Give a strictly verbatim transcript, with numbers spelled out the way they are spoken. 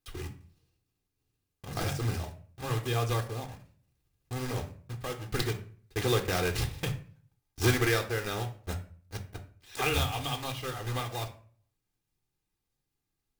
Sweet. I'll test them and all. I wonder what the odds are for that one. I don't know. It'd probably be pretty good. Take a look at it. Does anybody out there know? I don't know. I'm not, I'm not sure. I mean, we might have lost.